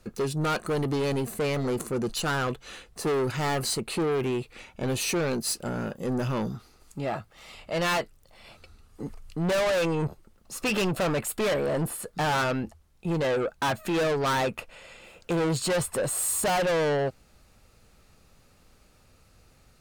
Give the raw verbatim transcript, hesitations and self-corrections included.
if there's not going to be any family for the child to have security and assurance uh, in the home. Yeah. And I, knowing, speaking from experience, um, you know, I feel like it is just a subtle